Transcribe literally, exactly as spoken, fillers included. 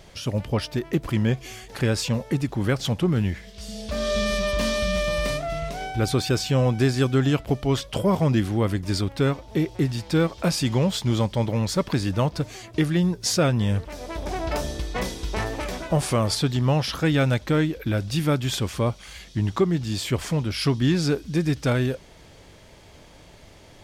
seront projetés et primés. Création et découvertes sont au menu. L'association Désir de lire propose trois rendez-vous avec des auteurs et éditeurs à Sigons. Nous entendrons sa présidente, Evelyne Sagne. Enfin, ce dimanche, Rayan accueille La Diva du Sofa, une comédie sur fond de showbiz. Des détails